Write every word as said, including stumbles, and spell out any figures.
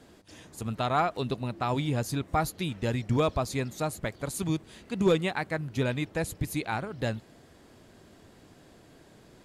Sementara untuk mengetahui hasil pasti dari dua pasien suspek tersebut, keduanya akan menjalani tes P C R dan